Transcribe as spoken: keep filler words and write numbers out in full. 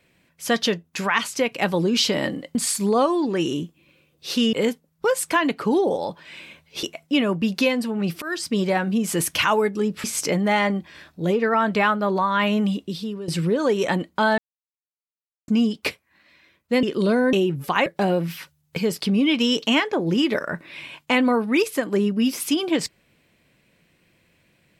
such a drastic evolution. Slowly, he it was kind of cool. He, you know, begins when we first meet him, he's this cowardly priest. And then later on down the line, he, he was really an un- sneak. Then he learned a vi- of his community and a leader. And more recently, we've seen his